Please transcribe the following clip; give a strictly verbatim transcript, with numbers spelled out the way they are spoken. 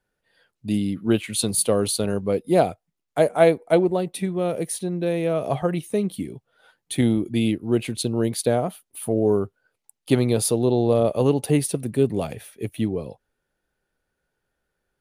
the Richardson Stars Center. But yeah, I, I, I would like to uh, extend a, a hearty thank you to the Richardson rink staff for giving us a little uh, a little taste of the good life, if you will.